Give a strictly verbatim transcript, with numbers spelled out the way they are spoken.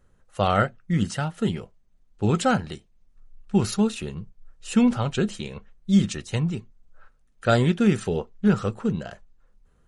反而愈加奋勇，不站立，不缩寻，胸膛直挺，意志坚定，敢于对付任何困难，